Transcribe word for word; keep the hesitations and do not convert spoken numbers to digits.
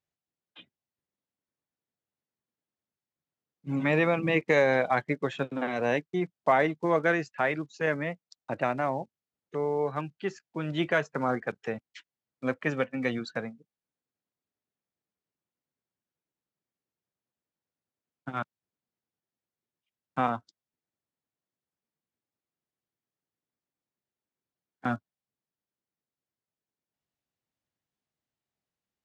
मेरे मन में एक अ, आखिरी क्वेश्चन आ रहा है कि फ़ाइल को अगर स्थायी रूप से हमें हटाना हो, तो हम किस कुंजी का इस्तेमाल करते हैं? मतलब किस बटन का यूज़ करेंगे? हाँ, हाँ, हाँ।